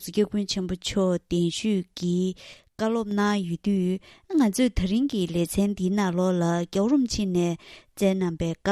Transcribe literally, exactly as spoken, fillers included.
Sukekun Chambucho, Dinshu, Gi, Galopna, Yudu, and I do Tringi, Let's Send Dina Lola, Gaurum Chine, Zenambe.